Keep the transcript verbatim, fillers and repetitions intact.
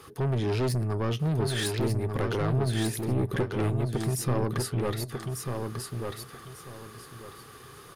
помощь жизненно важны в осуществлении программы действий и укреплении потенциала государства.